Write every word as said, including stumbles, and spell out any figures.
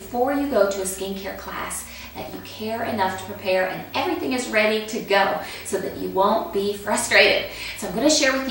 before you go to a skincare class that you care enough to prepare and everything is ready to go so that you won't be frustrated. So I'm going to share with you